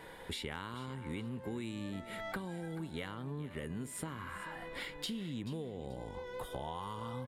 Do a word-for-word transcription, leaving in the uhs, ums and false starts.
霞云归，羔羊人散，寂寞狂